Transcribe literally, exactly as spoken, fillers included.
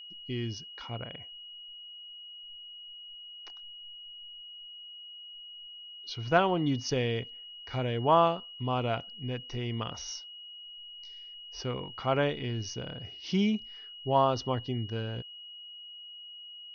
is kare. So for that one, you'd say kare wa mada neteimasu. So kare is uh, he, wa is marking the